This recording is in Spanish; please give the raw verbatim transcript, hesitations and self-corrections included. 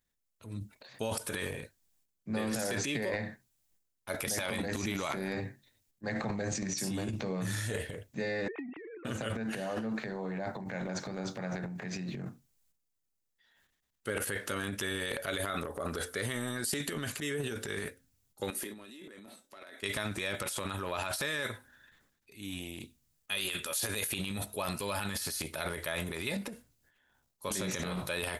un postre de No, ese sabes tipo que a que me se aventure y lo haga. convenciste, me convenciste un Sí. montón. De más tarde te hablo que voy a ir a comprar las cosas para hacer un quesillo. Perfectamente, Alejandro. Cuando estés en el sitio me escribes, yo te confirmo allí, vemos para qué cantidad de personas lo vas a hacer y ahí entonces definimos cuánto vas a necesitar de cada ingrediente, cosa que no Listo. te hayas